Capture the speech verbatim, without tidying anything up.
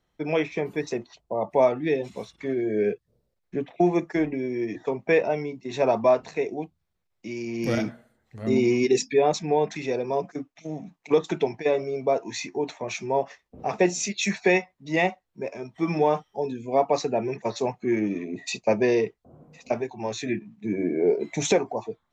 Moi, je suis un peu sceptique par rapport à lui, hein, parce que je trouve que le, son père a mis déjà la barre très haute Ouais, et, vraiment. et l'expérience montre généralement que pour, lorsque ton père a mis une barre aussi haute, franchement, en fait, si tu fais bien, mais un peu moins, on ne verra pas ça de la même façon que si tu avais, si t'avais commencé de, de- euh, tout seul, quoi. En fait.